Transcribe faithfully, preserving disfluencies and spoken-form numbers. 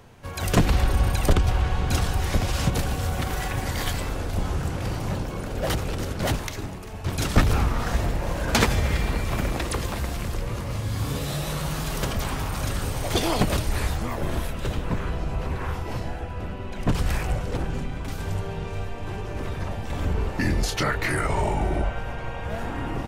Insta-kill.